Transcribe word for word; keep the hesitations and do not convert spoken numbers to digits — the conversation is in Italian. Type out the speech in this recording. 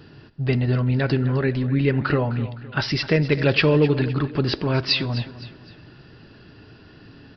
Venne denominato in onore di William Cromie, assistente glaciologo del gruppo d'esplorazione.